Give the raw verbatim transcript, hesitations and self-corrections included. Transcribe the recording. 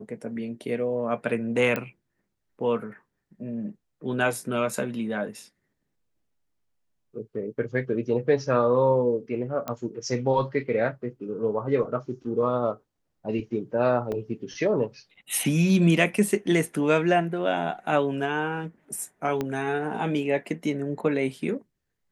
porque también quiero aprender por mm, unas nuevas habilidades. Ok, perfecto. ¿Y tienes pensado, tienes a- a fu- ese bot que creaste, lo, lo vas a llevar a futuro a, a distintas instituciones? Sí, mira que se- le estuve hablando a, a una, a una amiga que tiene un colegio